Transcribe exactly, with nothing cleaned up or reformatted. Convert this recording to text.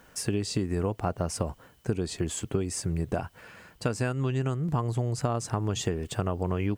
쓰리 씨디로 받아서 들으실 수도 있습니다. 자세한 문의는 방송사 사무실 전화번호 육